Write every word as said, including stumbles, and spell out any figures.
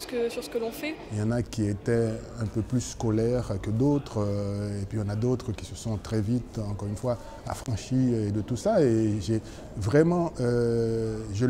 Que, sur ce que l'on fait. Il y en a qui étaient un peu plus scolaires que d'autres, euh, et puis il y en a d'autres qui se sont très vite, encore une fois, affranchis de tout ça. Et j'ai vraiment, euh, je